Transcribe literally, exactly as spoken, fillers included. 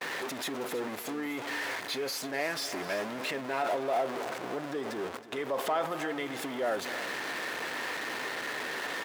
fifty-two to thirty-three, just nasty, man. You cannot allow. What did they do? Gave up five hundred eighty-three yards.